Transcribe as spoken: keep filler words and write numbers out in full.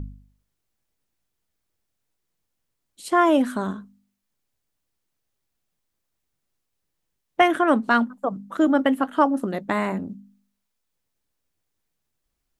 ใช่ค่ะเป็นขนมปังผสมคือมันเป็นฟักทองผสมในแป้ง